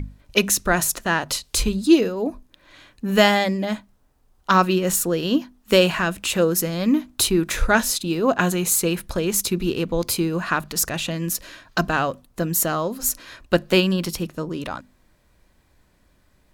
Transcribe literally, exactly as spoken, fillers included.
expressed that to you, then obviously they have chosen to trust you as a safe place to be able to have discussions about themselves, but they need to take the lead on.